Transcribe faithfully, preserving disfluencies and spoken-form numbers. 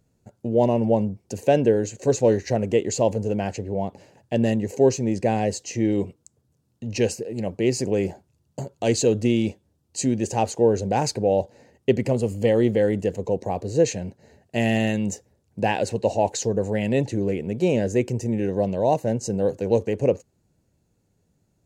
one-on-one defenders, first of all, you're trying to get yourself into the matchup you want, and then you're forcing these guys to just, you know, basically I S O D to the top scorers in basketball. It becomes a very, very difficult proposition. And that is what the Hawks sort of ran into late in the game as they continued to run their offense. And they look, they put up